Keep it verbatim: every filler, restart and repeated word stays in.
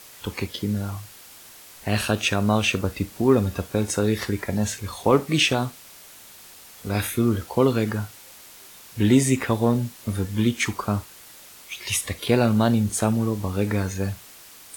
תוקקים לה. היה אחד שאמר שבטיפול המטפל צריך להיכנס לכל פגישה, ואפילו לכל רגע, בלי זיכרון ובלי תשוקה, פשוט להסתכל על מה נמצא מולו ברגע הזה,